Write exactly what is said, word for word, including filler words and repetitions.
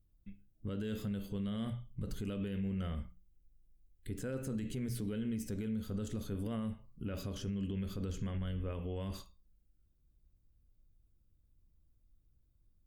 והדרך הנכונה מתחילה באמונה. כיצד הצדיקים מסוגלים להסתגל מחדש לחברה לאחר שהם נולדו מחדש מהמים והרוח?